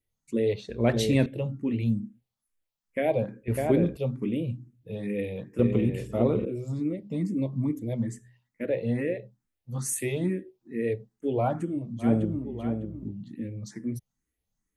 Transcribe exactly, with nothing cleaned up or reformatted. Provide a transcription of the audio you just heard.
Flecha. Lá tinha trampolim. Cara, eu fui no trampolim, é, trampolim que fala, às vezes não entende muito, né? Mas, cara, é você é, pular de um, de um, pular de um, de, não sei como